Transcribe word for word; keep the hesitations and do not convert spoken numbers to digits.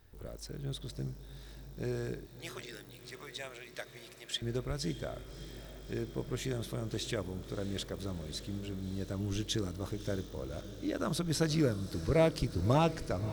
pracę, w związku z tym yy, nie chodziłem nigdzie, powiedziałem, że i tak mnie nikt nie przyjmie do pracy i tak. Yy, poprosiłem swoją teściową, która mieszka w Zamojskim, żeby mnie tam użyczyła dwa hektary pola i ja tam sobie sadziłem tu buraki, tu mak, tam